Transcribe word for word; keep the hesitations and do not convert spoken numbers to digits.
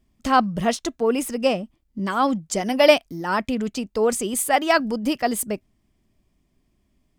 ಇಂಥಾ ಭ್ರಷ್ಟ ಪೊಲೀಸ್ರಿಗೆ ನಾವ್ ಜನಗಳೇ ಲಾಠಿ ರುಚಿ ತೋರ್ಸಿ ಸರ್ಯಾಗ್ ಬುದ್ಧಿ ಕಲಿಸ್ಬೇಕ್.